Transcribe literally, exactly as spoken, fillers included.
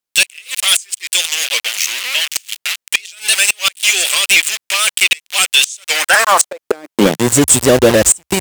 Degré, Francis Letourneau, bonjour. Des jeunes de Maniwaki au rendez-vous pan québécois de secondaire en spectacle. Les étudiants de la cité